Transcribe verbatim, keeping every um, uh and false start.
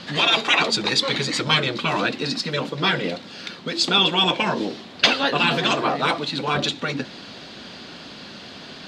One product of this, because it's ammonium chloride, is it's giving off ammonia, which smells rather horrible. And I forgot about that, which is why I just breathed the